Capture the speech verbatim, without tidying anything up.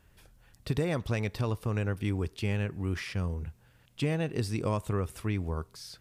Today I'm playing a telephone interview with Janet Ruchon. Janet is the author of three works: